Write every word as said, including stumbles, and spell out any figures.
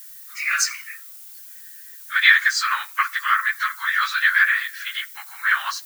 Grazie mille. Devo dire che sono particolarmente orgoglioso di avere Filippo come ospite.